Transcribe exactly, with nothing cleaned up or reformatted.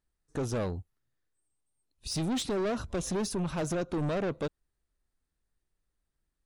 сказал: Всевышний Аллах посредством Хазрата Умара